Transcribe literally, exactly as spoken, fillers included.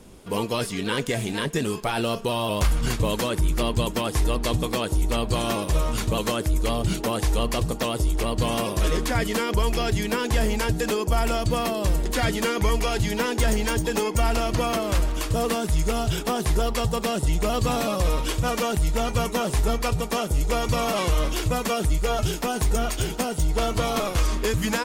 Bongos you not get nothing no palopo. Gogo go go go go go go go go go. Gogo go go go go go go go. They charge you now bongos you not get nothing no palopo. Charge you now bongos you not get nothing no palopo. Gogo go go go go go go go go. Gogo go go go go go go go go go. Gogo go go go go go go. If you not